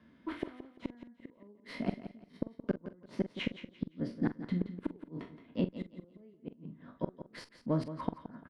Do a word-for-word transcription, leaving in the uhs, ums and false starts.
turned to Oakes and spoke the words that Churchill was not to be fooled into believing. Oakes was calm.